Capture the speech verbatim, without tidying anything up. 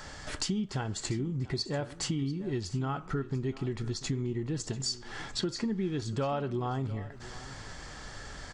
t times two, because ft is not perpendicular to this two meter distance. So it's going to be this dotted line here.